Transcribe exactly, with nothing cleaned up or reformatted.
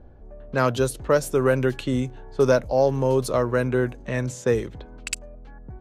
Now just press the render key so that all modes are rendered and saved.